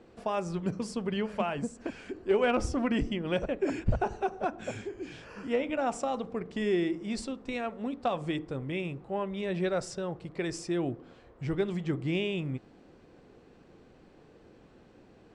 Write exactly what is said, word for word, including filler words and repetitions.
fase o meu sobrinho faz. Eu era sobrinho, né? E é engraçado porque isso tem muito a ver também com a minha geração que cresceu jogando videogame.